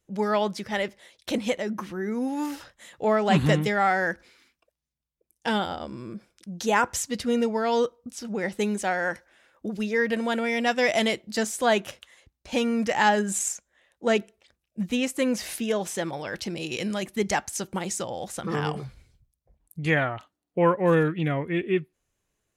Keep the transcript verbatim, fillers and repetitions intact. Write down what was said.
worlds you kind of can hit a groove, or like mm-hmm. that there are um gaps between the worlds where things are weird in one way or another, and it just like pinged as like these things feel similar to me in like the depths of my soul somehow. Yeah, or or you know it, it